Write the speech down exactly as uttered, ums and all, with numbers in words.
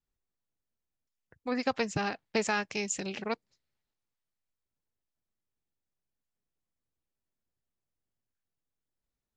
Música pesada, pesada que es el rock.